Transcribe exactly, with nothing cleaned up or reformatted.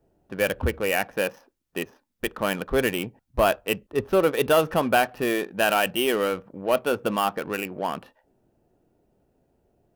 to be able to quickly access this Bitcoin liquidity. But it, it sort of, it does come back to that idea of what does the market really want?